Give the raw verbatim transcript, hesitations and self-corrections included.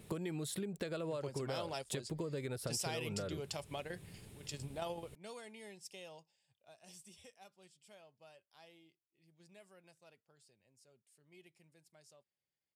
కొన్ని ముస్లిం తెగల వారు కూడా చెప్పుకోదగిన సంఖ్యలో ఉన్నారు. Uh, as the Appalachian Trail, but I he was never an athletic person, and so for me to convince myself